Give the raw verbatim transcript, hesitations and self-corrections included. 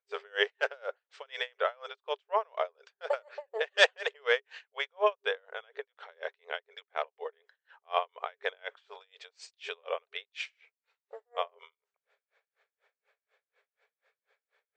It's a very funny named island. It's called Toronto Island. Anyway, we go out there, and I can do kayaking, I can do paddleboarding. Um, I can actually just chill out on a beach. Mm-hmm. Um,